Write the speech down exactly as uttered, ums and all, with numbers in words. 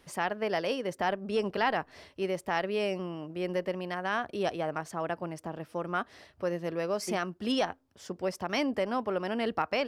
pesar de la ley, de estar bien clara y de estar bien, bien determinada y, y además ahora con esta reforma, pues desde luego sí. se amplía supuestamente, ¿no? Por lo menos en el papel,